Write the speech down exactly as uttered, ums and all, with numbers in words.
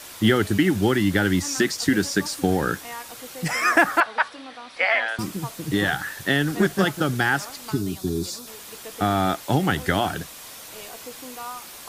Yo, to be Woody, you got to be six two to six four. Yeah, and with like the masked characters, uh, oh my god.